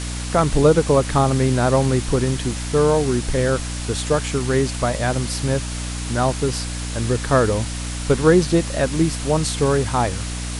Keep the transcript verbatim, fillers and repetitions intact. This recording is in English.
On political economy not only put into thorough repair the structure raised by Adam Smith, Malthus, and Ricardo, but raised it at least one story higher.